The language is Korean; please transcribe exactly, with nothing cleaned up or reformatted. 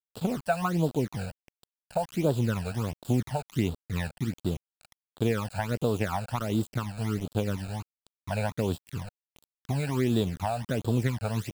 개 짱 많이 먹고 있고 터키 가신다는 거죠. 구 터키, 네, 튀르키. 그래요. 잘 갔다 오세요. 앙카라, 이스탄불부터 해가지고 많이 갔다 오십시오. 공일오일 님, 다음 달 동생 결혼식